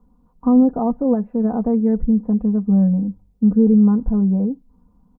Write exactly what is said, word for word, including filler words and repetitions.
Alnwick also lectured at other European centres of learning, including Montpellier,